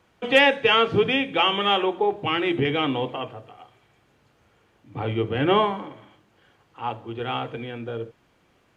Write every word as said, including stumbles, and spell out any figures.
ત્યાં સુધી ગામના લોકો પાણી ભેગા નહોતા થતા। ભાઈઓ બહેનો, આ ગુજરાતની અંદર